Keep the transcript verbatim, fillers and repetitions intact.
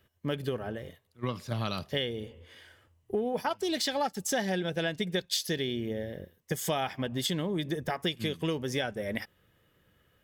مقدور عليه يعني. الوقت سهالات ايه وحاطين لك شغلات تسهل مثلا تقدر تشتري تفاح ما ادري شنو تعطيك قلوب زياده يعني